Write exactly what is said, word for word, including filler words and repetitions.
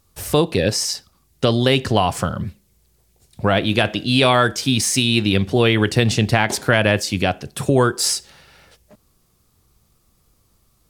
Focus, the Lake Law Firm, right? You got the E R T C, the employee retention tax credits. You got the torts.